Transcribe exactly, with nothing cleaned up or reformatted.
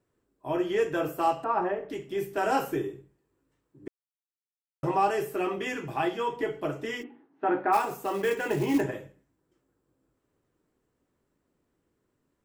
और ये दर्शाता है कि किस तरह से हमारे श्रमवीर भाइयों के प्रति सरकार संवेदनहीन है।